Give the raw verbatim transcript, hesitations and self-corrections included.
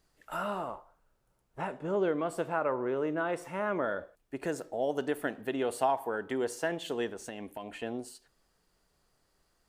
Oh, that builder must have had a really nice hammer. Because all the different video software do essentially the same functions.